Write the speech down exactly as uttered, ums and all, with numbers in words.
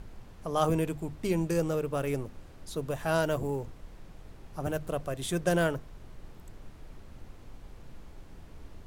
അള്ളാഹുവിനൊരു കുട്ടിയുണ്ട് എന്നവർ പറയുന്നു. സുബ്ഹാനഹു, അവനെത്ര പരിശുദ്ധനാണ്.